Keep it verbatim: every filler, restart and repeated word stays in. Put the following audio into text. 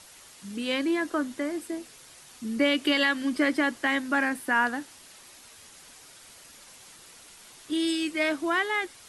Viene y acontece de que la muchacha está embarazada y dejó a la